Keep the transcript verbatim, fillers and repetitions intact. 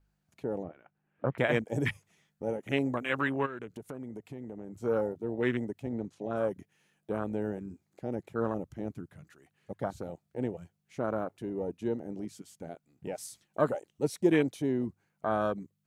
Carolina. Okay. And, and they like hang on every word of defending the kingdom, and so they're waving the kingdom flag down there in kind of Carolina Panther country. Okay. So anyway, shout out to uh, Jim and Lisa Staton. Yes. Okay, let's get into um,